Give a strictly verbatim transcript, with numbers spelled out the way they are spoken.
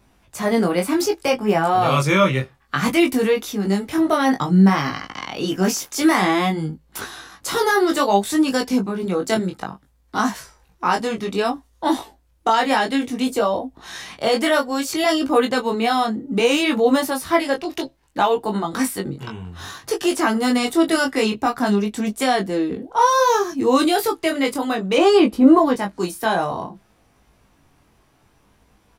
저는 올해 삼십 대고요. 안녕하세요. 예. 아들 둘을 키우는 평범한 엄마. 이거 쉽지만 천하무적 억순이가 돼버린 여자입니다. 아휴, 아들 둘이요? 어, 말이 아들 둘이죠. 애들하고 신랑이 버리다 보면 매일 몸에서 살이가 뚝뚝 나올 것만 같습니다. 음. 특히 작년에 초등학교에 입학한 우리 둘째 아들. 아, 요 녀석 때문에 정말 매일 뒷목을 잡고 있어요.